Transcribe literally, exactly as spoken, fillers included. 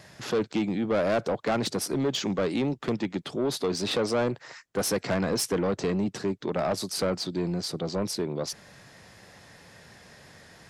Feld gegenüber, er hat auch gar nicht das Image und bei ihm könnt ihr getrost euch sicher sein, dass er keiner ist, der Leute erniedrigt oder asozial zu denen ist oder sonst irgendwas.